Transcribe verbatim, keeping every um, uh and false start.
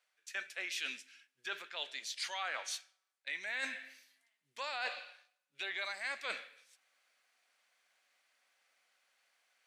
temptations, difficulties, trials. Amen? But they're going to happen.